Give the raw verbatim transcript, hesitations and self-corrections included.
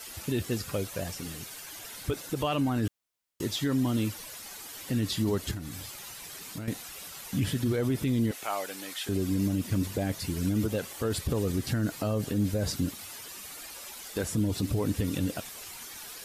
It is quite fascinating. But the bottom line is, it's your money and it's your terms, right? You should do everything in your power to make sure that your money comes back to you. Remember that first pillar, return of investment. That's the most important thing. And